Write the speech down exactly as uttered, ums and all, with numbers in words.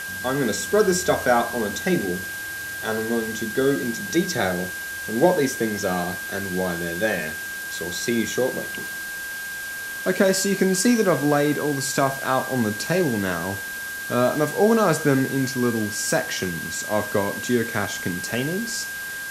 I'm going to spread this stuff out on a table, and I'm going to go into detail on what these things are and why they're there. So I'll see you shortly. Okay, so you can see that I've laid all the stuff out on the table now, uh, and I've organised them into little sections. I've got geocache containers,